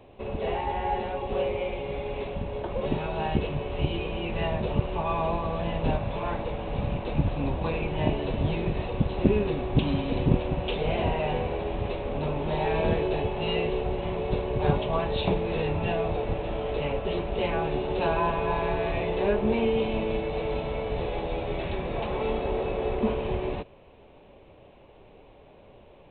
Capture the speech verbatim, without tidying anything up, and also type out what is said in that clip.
that way. Now I can see that we're falling apart from the way that it used to be. Yeah, no matter the distance, I want you to know that deep down inside of me,